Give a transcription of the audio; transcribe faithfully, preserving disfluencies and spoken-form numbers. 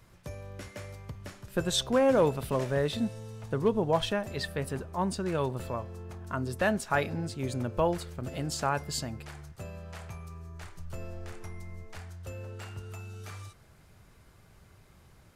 For the square overflow version, the rubber washer is fitted onto the overflow and is then tightened using the bolt from inside the sink.